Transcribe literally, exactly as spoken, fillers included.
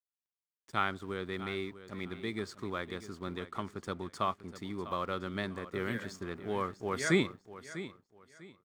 Times where they may, I mean, the biggest clue, I guess, is when they're comfortable talking to you about other men that they're interested in or or seeing.